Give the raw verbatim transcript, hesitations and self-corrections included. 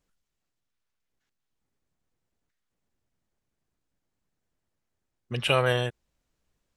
맨 처음에